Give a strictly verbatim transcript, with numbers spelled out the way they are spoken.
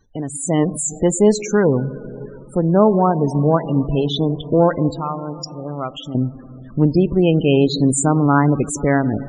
In a sense, this is true, for no one is more impatient or intolerant of interruption when deeply engaged in some line of experiment